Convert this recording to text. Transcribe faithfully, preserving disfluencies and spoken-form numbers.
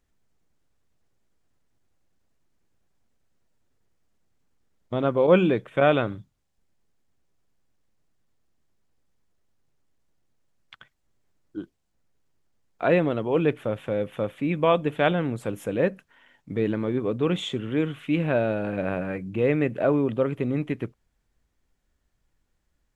ما انا بقول لك فعلا. ايوه، ما انا بقول لك ف... ف... ففي بعض فعلا مسلسلات ب... لما بيبقى دور الشرير فيها جامد قوي، ولدرجة ان انت